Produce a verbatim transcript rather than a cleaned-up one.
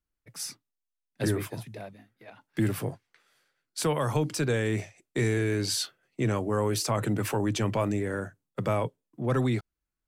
as we, as we dive in. Yeah. Beautiful. So our hope today is, you know, we're always talking before we jump on the air about what are we